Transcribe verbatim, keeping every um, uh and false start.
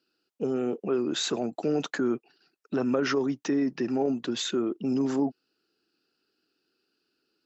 on euh, se rend compte que la majorité des membres de ce nouveau